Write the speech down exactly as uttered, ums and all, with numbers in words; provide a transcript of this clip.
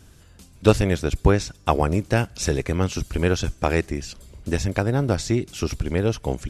Doce años después, a Juanita se le queman sus primeros espaguetis, desencadenando así sus primeros conflictos.